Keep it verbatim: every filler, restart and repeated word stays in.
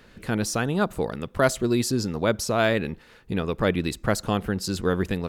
kind of signing up for, and the press releases and the website, and, you know, they'll probably do these press conferences where everything